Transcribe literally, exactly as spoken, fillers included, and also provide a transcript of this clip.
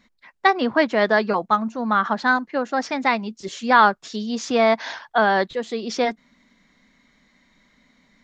但你会觉得有帮助吗？好像譬如说现在你只需要提一些，呃，就是一些